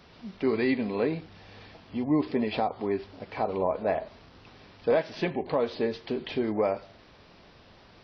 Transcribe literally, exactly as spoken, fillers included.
do it evenly, you will finish up with a cutter like that. So that's a simple process to, to uh,